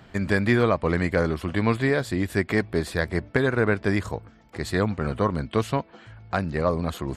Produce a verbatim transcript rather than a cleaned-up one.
entendido la polémica de los últimos días y dice que, pese a que Pérez Reverte dijo que sea un pleno tormentoso, han llegado a una solución.